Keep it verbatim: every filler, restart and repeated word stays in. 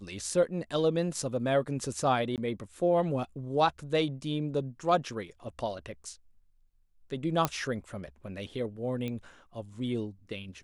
certain elements of American society may perform what, what they deem the drudgery of politics. They do not shrink from it when they hear warning of real danger.